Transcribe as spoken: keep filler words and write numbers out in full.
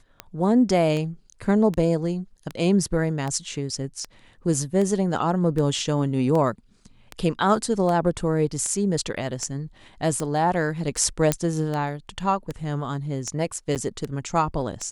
One day, Colonel Bailey of Amesbury, Massachusetts, who was visiting the automobile show in New York, came out to the laboratory to see Mister Edison, as the latter had expressed his desire to talk with him on his next visit to the metropolis.